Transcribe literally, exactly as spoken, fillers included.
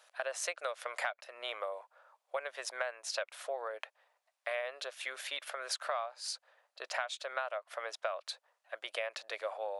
At a signal from Captain Nemo, one of his men stepped forward, and, a few feet from this cross, detached a mattock from his belt and began to dig a hole.